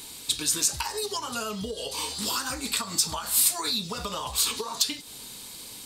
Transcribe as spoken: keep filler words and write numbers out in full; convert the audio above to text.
business and you want to learn more, why don't you come to my free webinar where I'll teach